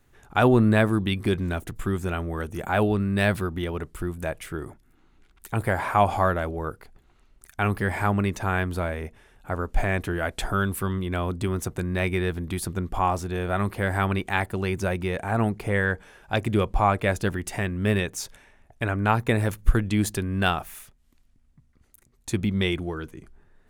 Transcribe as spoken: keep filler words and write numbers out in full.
I will never be good enough to prove that I'm worthy. I will never be able to prove that true. I don't care how hard I work. I don't care how many times I, I repent or I turn from, you know, doing something negative and do something positive. I don't care how many accolades I get. I don't care. I could do a podcast every ten minutes and I'm not going to have produced enough to be made worthy.